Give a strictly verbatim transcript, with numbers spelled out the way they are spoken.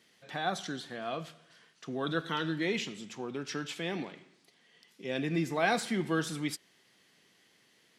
pastors have toward their congregations and toward their church family. And in these last few verses, we